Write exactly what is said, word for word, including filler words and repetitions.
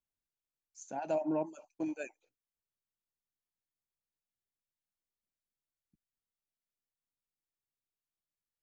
السعادة عمرها ما تكون دايما.